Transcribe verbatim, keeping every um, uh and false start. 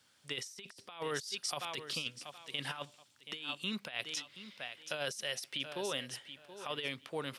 the six powers, the six of, powers the king, of the king and how they impact, they impact us as people and how they are important